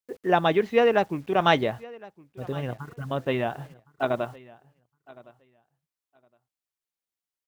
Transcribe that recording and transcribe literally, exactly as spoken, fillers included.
la mayor ciudad de la cultura maya. No tengo ni la más remota idea. Tácata.